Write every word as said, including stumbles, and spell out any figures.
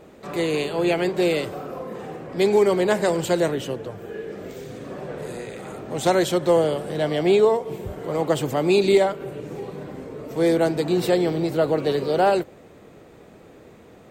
Que obviamente vengo un homenaje a González Risotto. Eh, González Risotto era mi amigo, conozco a su familia, fue durante quince años ministro de la Corte Electoral.